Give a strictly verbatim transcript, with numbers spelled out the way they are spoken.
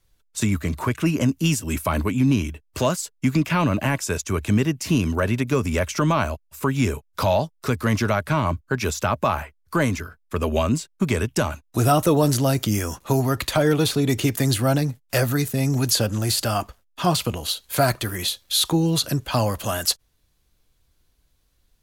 so you can quickly and easily find what you need. Plus, you can count on access to a committed team ready to go the extra mile for you. Call, click Grainger dot com, or just stop by. Grainger, for the ones who get it done. Without the ones like you, who work tirelessly to keep things running, everything would suddenly stop. Hospitals, factories, schools, and power plants.